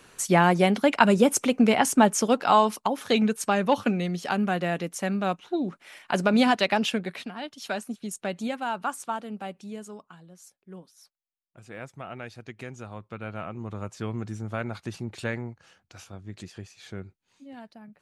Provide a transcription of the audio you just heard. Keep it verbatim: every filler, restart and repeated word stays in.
Ja, Jendrik, aber jetzt blicken wir erstmal zurück auf aufregende zwei Wochen, nehme ich an, weil der Dezember, puh, also bei mir hat er ganz schön geknallt. Ich weiß nicht, wie es bei dir war. Was war denn bei dir so alles los? Also erstmal, Anna, ich hatte Gänsehaut bei deiner Anmoderation mit diesen weihnachtlichen Klängen. Das war wirklich richtig schön. Ja, danke.